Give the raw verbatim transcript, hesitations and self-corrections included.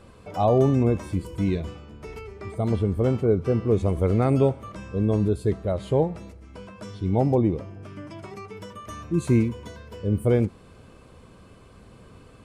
aún no existía. Estamos enfrente del Templo de San Fernando, en donde se casó Simón Bolívar. Y sí, enfrente